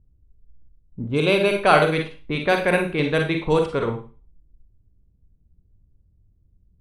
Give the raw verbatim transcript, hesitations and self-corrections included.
ਜ਼ਿਲ੍ਹੇ ਦੇ ਘੜ ਵਿੱਚ ਟੀਕਾਕਰਨ ਕੇਂਦਰ ਦੀ ਖੋਜ ਕਰੋ।